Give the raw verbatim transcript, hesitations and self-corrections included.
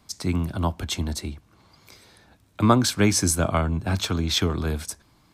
an opportunity. Amongst races that are naturally short-lived,